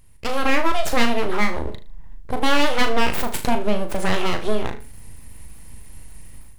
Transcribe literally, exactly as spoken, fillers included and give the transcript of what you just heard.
and that I wanted to let him hold, but now I have not such good reads as I have here.